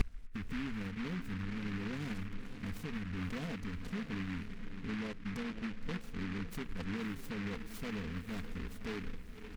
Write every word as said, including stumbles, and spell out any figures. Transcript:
If you had mentioned earlier on, I should have been glad to accompany you in that donkey picture which took a really somewhat subtle evocative statement.